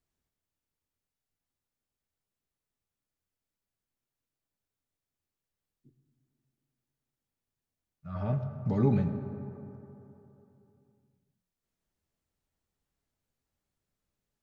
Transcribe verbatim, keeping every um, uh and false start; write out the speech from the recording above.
Ajá, volumen.